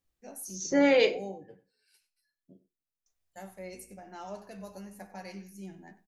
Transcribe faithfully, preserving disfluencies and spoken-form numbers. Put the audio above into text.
assim, que bota no Sei. olho. Já fez, que vai na ótica e bota nesse aparelhozinho, né?